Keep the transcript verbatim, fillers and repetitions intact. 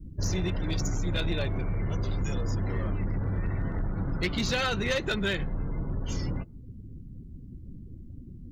Sì, di chi veste? Sì, da direita. A terceira, se acabar. Aqui já, à direita, André.